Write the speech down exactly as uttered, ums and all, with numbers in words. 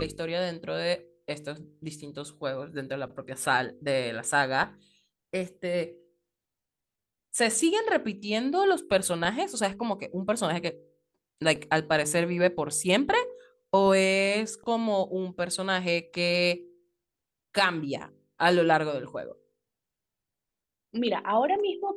la historia dentro de estos distintos juegos, dentro de la propia sal, de la saga, este, se siguen repitiendo los personajes, o sea, es como que un personaje que, like, al parecer vive por siempre, o es como un personaje que cambia a lo largo del juego. Mira, ahora mismo